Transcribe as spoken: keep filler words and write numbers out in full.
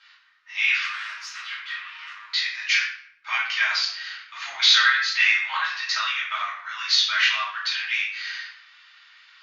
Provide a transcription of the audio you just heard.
Hey friends, thanks for tuning in to the Trip Podcast. Before we started today, wanted to tell you about a really special opportunity